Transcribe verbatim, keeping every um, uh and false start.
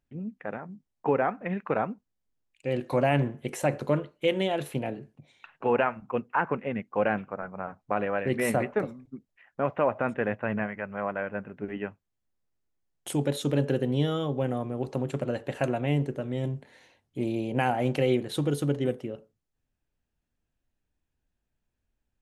Mm, Caram. ¿Coram? ¿Es el Coram? El Corán, exacto, con N al final. Coram, con A con N, Corán, Corán, Corán. Vale, vale. Bien, ¿viste? Exacto. Me ha gustado bastante esta dinámica nueva, la verdad, entre tú y yo. Súper, súper entretenido. Bueno, me gusta mucho para despejar la mente también. Y nada, increíble, súper, súper divertido.